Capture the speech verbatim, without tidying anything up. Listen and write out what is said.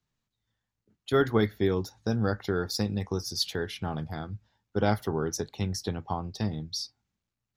George Wakefield, then rector of Saint Nicholas's Church, Nottingham, but afterwards at Kingston upon Thames.